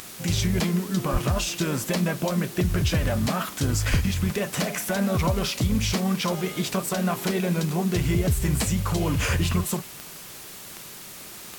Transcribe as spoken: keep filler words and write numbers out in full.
Die Jury nur überrascht ist, denn der Boy mit dem Budget, der macht es. Hier spielt der Text eine Rolle, stimmt schon. Schau, wie ich trotz seiner fehlenden Runde hier jetzt den Sieg hol. Ich nutze